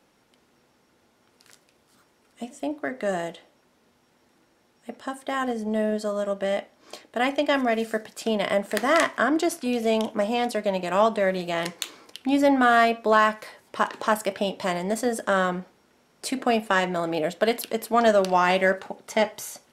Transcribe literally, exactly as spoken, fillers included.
I think we're good. I puffed out his nose a little bit, but I think I'm ready for patina, and for that I'm just using, my hands are going to get all dirty again, I'm using my black Posca paint pen, and this is um, two point five millimeters, but it's it's one of the wider tips.